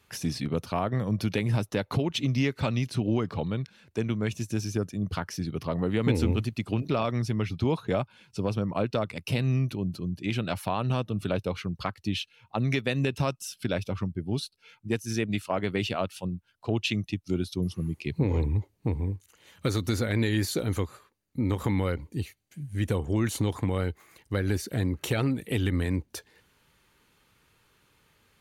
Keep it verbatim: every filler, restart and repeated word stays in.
Praxis übertragen und du denkst, hast, der Coach in dir kann nie zur Ruhe kommen, denn du möchtest das jetzt in die Praxis übertragen, weil wir haben jetzt mhm. so im Prinzip die Grundlagen, sind wir schon durch, ja, so was man im Alltag erkennt und, und eh schon erfahren hat und vielleicht auch schon praktisch angewendet hat, vielleicht auch schon bewusst. Und jetzt ist eben die Frage, welche Art von Coaching-Tipp würdest du uns noch mitgeben mhm. wollen? Mhm. Also das eine ist einfach noch einmal, ich wiederhole es nochmal, weil es ein Kernelement